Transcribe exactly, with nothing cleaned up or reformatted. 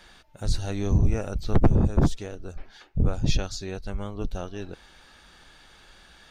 از هیاهوی اطراف حفظ کرده و شخصیت من رو تغییر داده.